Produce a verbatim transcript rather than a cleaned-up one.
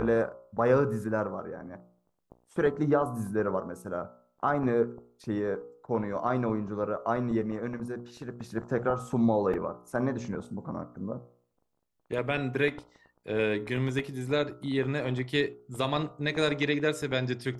böyle bayağı diziler var yani. Sürekli yaz dizileri var mesela. Aynı şeyi, konuyu, aynı oyuncuları, aynı yemeği önümüze pişirip pişirip tekrar sunma olayı var. Sen ne düşünüyorsun bu konu hakkında? Ya ben direkt e, günümüzdeki diziler yerine önceki zaman ne kadar geri giderse bence Türk